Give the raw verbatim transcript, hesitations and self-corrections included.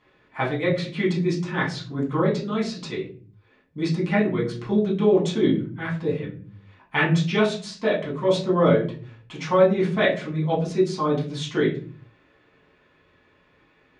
Having executed this task with great nicety, Mister Kenwigs pulled the door to after him, and just stepped across the road to try the effect from the opposite side of the street.